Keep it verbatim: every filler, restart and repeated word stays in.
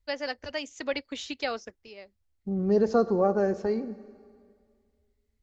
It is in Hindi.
तो ऐसा लगता था इससे बड़ी खुशी क्या हो सकती है। मेरे साथ हुआ था ऐसा ही।